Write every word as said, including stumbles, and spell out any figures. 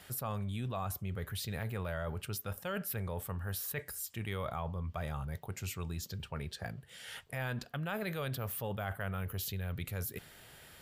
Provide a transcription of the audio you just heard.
the song You Lost Me by Christina Aguilera, which was the third single from her sixth studio album, Bionic, which was released in twenty ten. And I'm not going to go into a full background on Christina because it,